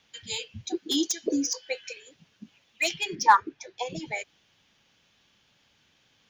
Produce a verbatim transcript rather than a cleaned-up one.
Navigate to each of these quickly. We can jump to anywhere